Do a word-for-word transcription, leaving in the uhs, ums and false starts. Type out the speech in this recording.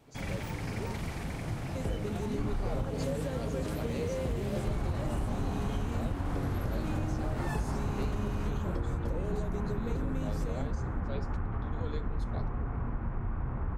Faz tudo rolê com os quatro.